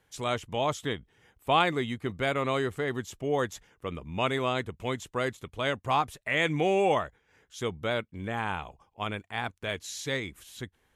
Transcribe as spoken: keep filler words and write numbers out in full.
slash Boston. Finally, you can bet on all your favorite sports, from the money line to point spreads to player props and more. So bet now on an app that's safe, secure,